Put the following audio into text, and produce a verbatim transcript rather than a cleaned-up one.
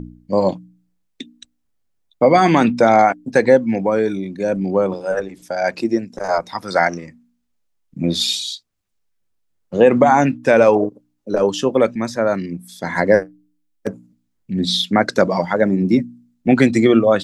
اه. فبقى ما انت انت جايب موبايل جايب موبايل غالي، فاكيد انت هتحافظ عليه. مش غير بقى انت لو لو شغلك مثلا في حاجات مش مكتب او حاجه من دي، ممكن تجيب اللي هو